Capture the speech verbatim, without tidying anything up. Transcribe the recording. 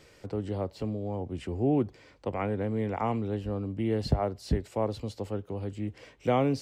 توجيهات سموه وبجهود طبعا الأمين العام للجنة الأولمبية سعادة السيد فارس مصطفى الكوهجي. لا ننسى